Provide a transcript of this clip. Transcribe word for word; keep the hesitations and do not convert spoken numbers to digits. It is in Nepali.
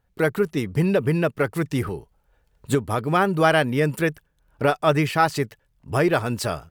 प्रकृति भिन्न भिन्न प्रकृति हो जो भगवान्द्वारा नियन्त्रित र अधिशासित भइरहन्छ।